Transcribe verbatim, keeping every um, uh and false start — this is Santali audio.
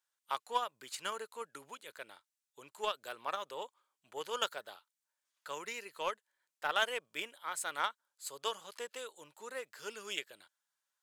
ᱟᱠᱚᱣᱟᱜ ᱵᱤᱪᱷᱱᱟᱹᱣ ᱨᱮᱠᱚ ᱰᱩᱵᱩᱡ ᱟᱠᱟᱱᱟ, ᱩᱱᱠᱩᱣᱟᱜ ᱜᱟᱞᱢᱟᱨᱟᱣ ᱫᱚ ᱵᱚᱫᱚᱞ ᱟᱠᱟᱫᱟ ᱾ ᱠᱟᱹᱣᱰᱤ ᱨᱮᱠᱚᱨᱰ ᱛᱟᱞᱟᱨᱮ ᱵᱤᱱ ᱟᱸᱥ ᱟᱱᱟᱜ ᱥᱚᱫᱚᱨ ᱦᱚᱛᱮᱛᱮ ᱩᱱᱠᱩ ᱨᱮ ᱜᱷᱟᱹᱞ ᱦᱩᱭ ᱟᱠᱟᱱᱟ ᱾